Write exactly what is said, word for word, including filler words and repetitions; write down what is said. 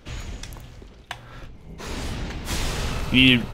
You need